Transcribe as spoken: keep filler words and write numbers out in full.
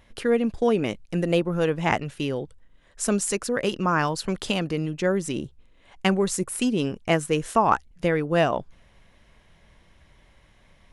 secured employment in the neighborhood of Haddonfield, some six or eight miles from Camden, New Jersey, and were succeeding, as they thought, very well.